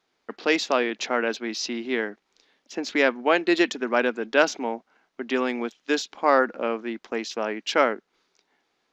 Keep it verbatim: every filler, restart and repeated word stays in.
or place value chart as we see here. Since we have one digit to the right of the decimal, we're dealing with this part of the place value chart.